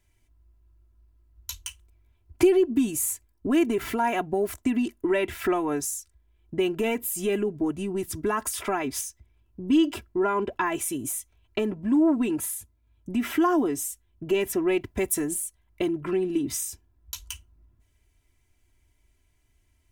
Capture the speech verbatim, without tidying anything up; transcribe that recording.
Three bees wey dey fly above three red flowers. Dem get yellow body with black stripes, big round eyes and blue wings. The flowers get red petals and green leaves.